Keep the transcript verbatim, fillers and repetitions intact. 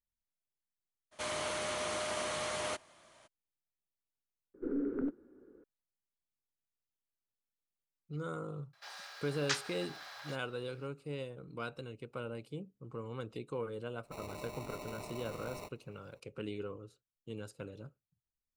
No, pues sabes que la verdad yo creo que voy a tener que parar aquí por un momentico, voy a ir a la farmacia a comprarte una silla de ruedas porque no, qué peligro y una escalera.